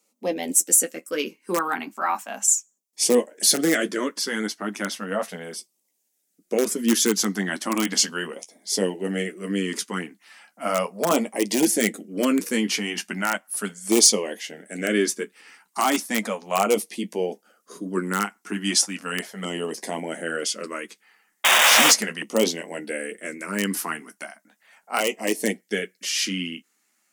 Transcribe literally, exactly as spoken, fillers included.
women specifically who are running for office. So something I don't say on this podcast very often is both of you said something I totally disagree with. So let me let me explain. Uh, one, I do think one thing changed, but not for this election, and that is that I think a lot of people who were not previously very familiar with Kamala Harris are like, she's going to be president one day, and I am fine with that. I, I think that she